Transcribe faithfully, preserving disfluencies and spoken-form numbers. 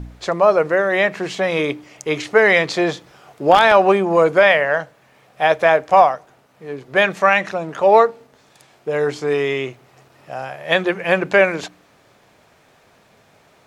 some other very interesting experiences while we were there at that park. There's Ben Franklin Court. There's the uh, Independence